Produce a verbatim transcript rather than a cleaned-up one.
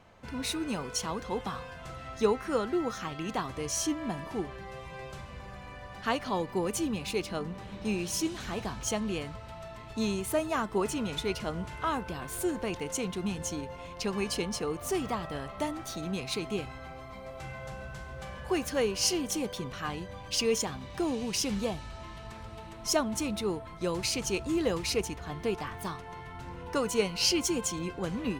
图枢纽桥头堡，游客陆海离岛的新门户。海口国际免税城与新海港相连，以三亚国际免税城 二点四 倍的建筑面积，成为全球最大的单体免税店。荟萃世界品牌，奢享购物盛宴。项目建筑由世界一流设计团队打造，构建世界级文旅